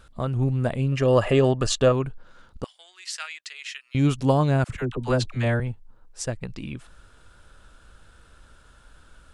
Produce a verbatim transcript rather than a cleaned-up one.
on whom the angel hail bestowed, the holy salutation used long after the Blessed Mary, second Eve.